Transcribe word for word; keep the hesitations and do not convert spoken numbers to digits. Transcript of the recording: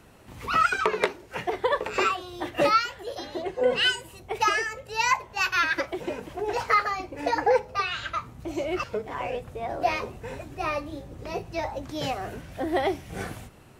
Sorry, silly. Daddy, let's do it again.